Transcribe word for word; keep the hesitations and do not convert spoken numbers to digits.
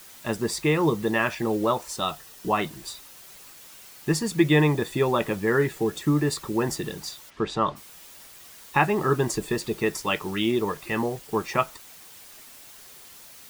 as the scale of the national wealth suck widens. This is beginning to feel like a very fortuitous coincidence for some. Having urban sophisticates like Reed or Kimmel or Chuck